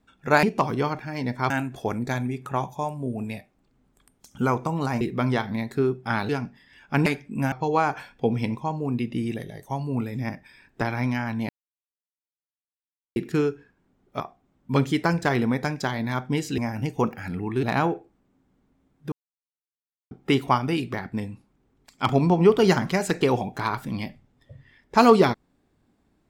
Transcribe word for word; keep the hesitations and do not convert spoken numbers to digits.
รายที่ต่อยอดให้นะครับการผลการวิเคราะห์ข้อมูลเนี่ยเราต้องไล่บางอย่างเนี่ยคืออ่านเรื่องอันนี้งานเพราะว่าผมเห็นข้อมูลดีๆหลายๆข้อมูลเลยนะฮะแต่รายงานเนี่ยคือบางทีตั้งใจหรือไม่ตั้งใจนะครับมิสรายงานให้คนอ่านรู้เรื่องแล้วตีความได้อีกแบบนึงอ่ะผมผมยกตัวอย่างแค่สเกลของกราฟอย่างเงี้ยถ้าเราอยาก